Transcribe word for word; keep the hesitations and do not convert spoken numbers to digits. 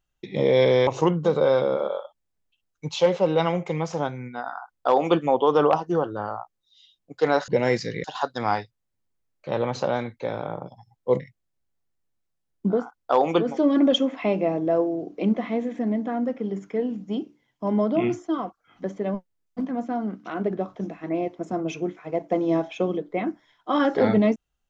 آه، المفروض آه، انت شايفه اللي انا ممكن مثلا اقوم بالموضوع ده لوحدي، ولا ممكن ادخل جنايزر يعني حد معايا، كلا مثلا ك بص اقوم بص بالموضوع. هو انا بشوف حاجة، لو انت حاسس ان انت عندك السكيلز دي، هو الموضوع مش صعب. بس لو انت مثلا عندك ضغط امتحانات، مثلا مشغول في حاجات تانية في شغل بتاع، اه هات اه. اورجنايز